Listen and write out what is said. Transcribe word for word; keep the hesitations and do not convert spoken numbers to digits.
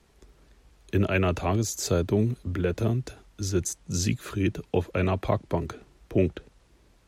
In einer Tageszeitung blätternd sitzt Siegfried auf einer Parkbank. Punkt.